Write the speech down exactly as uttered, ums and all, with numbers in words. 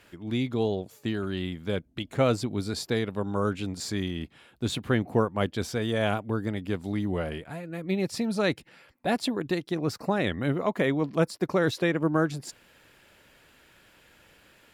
legal theory that because it was a state of emergency, the Supreme Court might just say, yeah, we're going to give leeway. I, I mean, it seems like that's a ridiculous claim. Okay, well, let's declare a state of emergency.